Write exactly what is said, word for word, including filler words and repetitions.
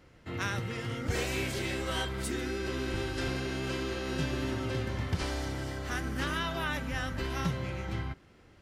I will raise you up to, and now I am coming.